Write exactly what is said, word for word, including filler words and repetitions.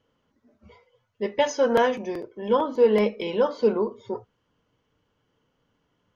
Les personnages de Lanzelet et Lancelot sont